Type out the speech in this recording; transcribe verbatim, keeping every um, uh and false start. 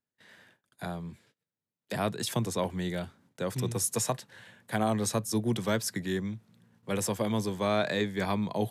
Ähm, ja, ich fand das auch mega, der Auftritt. Mhm. Das, das hat, keine Ahnung, das hat so gute Vibes gegeben, weil das auf einmal so war, ey, wir haben auch